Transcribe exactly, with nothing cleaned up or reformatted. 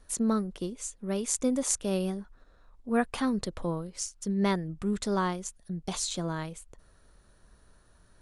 Monkeys raised in the scale were a counterpoise to men brutalized and bestialized.